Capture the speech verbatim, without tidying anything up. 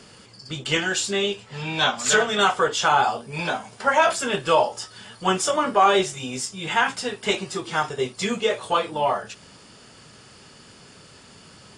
beginner snake? No. Certainly not for a child. No. Perhaps an adult. When someone buys these, you have to take into account that they do get quite large.